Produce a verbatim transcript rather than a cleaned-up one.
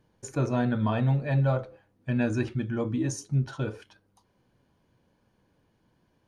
seine Meinung ändert, wenn er sich mit Lobbyisten trifft.